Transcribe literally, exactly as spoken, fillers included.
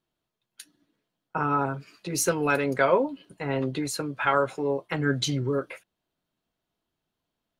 uh, do some letting go and do some powerful energy work.